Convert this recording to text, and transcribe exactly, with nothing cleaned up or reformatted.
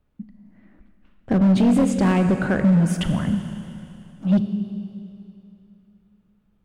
But when Jesus died, the curtain was torn. He